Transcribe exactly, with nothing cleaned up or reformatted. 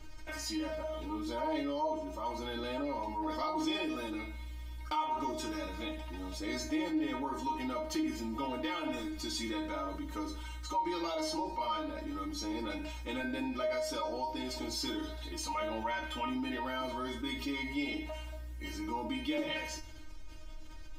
I see that. You know what I'm saying? I ain't gonna hold you. If I was in Atlanta, or if I was in Atlanta, I would go to that event. You know what I'm saying? It's damn near worth looking up tickets and going down there to see that battle, because it's gonna be a lot of smoke behind that. You know what I'm saying? And and, and then, like I said, all things considered, is somebody gonna rap twenty minute rounds versus Big K again? Is it gonna be gas?